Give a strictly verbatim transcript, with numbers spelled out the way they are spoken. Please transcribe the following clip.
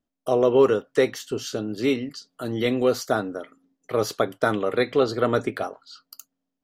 Elabora textos senzills en llengua estàndard, respectant les regles gramaticals.